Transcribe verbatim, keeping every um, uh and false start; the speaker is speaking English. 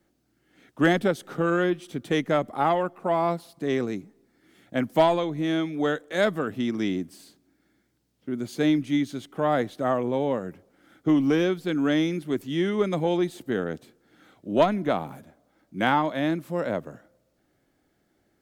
Grant us courage to take up our cross daily and follow him wherever he leads, through the same Jesus Christ, our Lord, who lives and reigns with you and the Holy Spirit, one God, now and forever.